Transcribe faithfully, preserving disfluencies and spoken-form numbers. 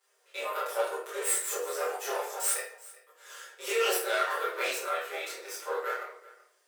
et en apprendre plus sur vos aventures en français. Here is now the reason I created this program.